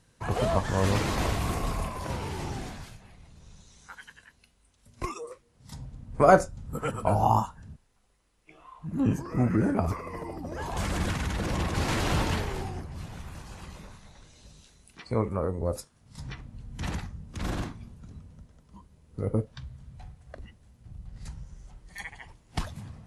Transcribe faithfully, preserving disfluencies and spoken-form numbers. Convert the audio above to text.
Nach vorne. Was? Oh. Kubler. Hier unten noch irgendwas.